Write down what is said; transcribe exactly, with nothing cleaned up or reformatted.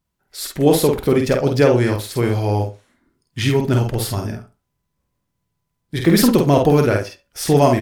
spôsob, ktorý ťa oddialuje od svojho životného poslania. Keby som to mal povedať slovami